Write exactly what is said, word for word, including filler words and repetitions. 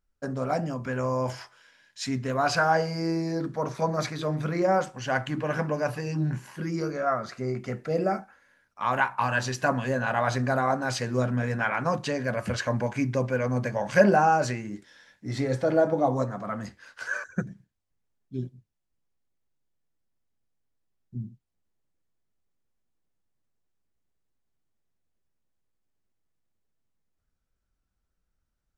en todo el año, pero uf, si te vas a ir por zonas que son frías, pues aquí, por ejemplo, que hace un frío que vamos, que, que pela, ahora, ahora se está muy bien, ahora vas en caravana, se duerme bien a la noche, que refresca un poquito, pero no te congelas y, y sí, esta es la época buena para mí. Sí.